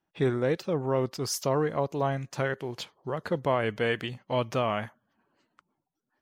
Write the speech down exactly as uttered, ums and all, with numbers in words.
He later wrote a story outline titled "Rock-a-Bye Baby, or Die".